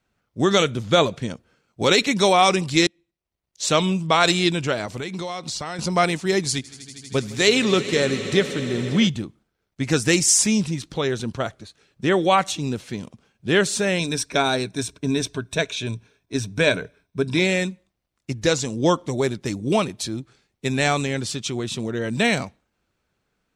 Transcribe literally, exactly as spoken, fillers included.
We're going to develop him. Well, they can go out and get somebody in the draft, or they can go out and sign somebody in free agency, but they look at it different than we do because they've seen these players in practice. They're watching the film. They're saying this guy at this in this protection is better, but then it doesn't work the way that they want it to, and now they're in a situation where they're now.